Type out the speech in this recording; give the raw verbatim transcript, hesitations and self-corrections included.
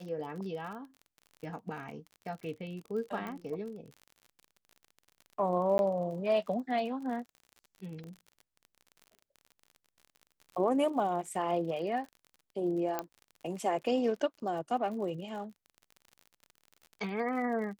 vừa làm gì đó, vừa học bài cho kỳ thi cuối khóa, Ừm. kiểu giống vậy. Ồ, nghe cũng hay quá ha. Ừm. Ủa, nếu mà xài vậy á, thì, ờ, bạn xài cái YouTube mà có bản quyền hay hông? À!